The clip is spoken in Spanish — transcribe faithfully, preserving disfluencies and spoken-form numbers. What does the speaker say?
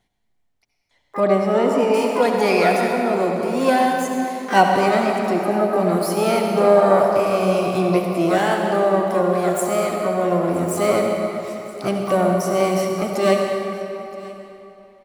Por eso decidí, pues llegué hace como dos días, apenas estoy como conociendo, eh, investigando qué voy a hacer, cómo lo voy a hacer. Entonces estoy aquí